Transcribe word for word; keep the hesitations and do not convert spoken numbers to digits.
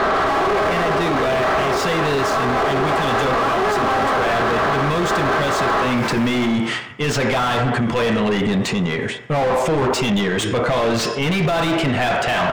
And I do. I, I say this, and, and we kind of joke about it sometimes, Brad, but the most impressive thing to me is a guy who can play in the league in ten years, or for ten years, because anybody can have talent.